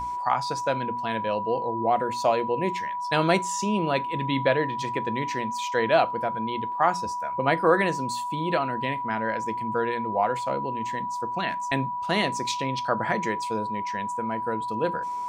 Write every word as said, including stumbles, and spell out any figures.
process them into plant available or water soluble nutrients. Now, it might seem like it'd be better to just get the nutrients straight up without the need to process them, but microorganisms feed on organic matter as they convert it into water soluble nutrients for plants, and plants exchange carbohydrates for those nutrients that microbes deliver.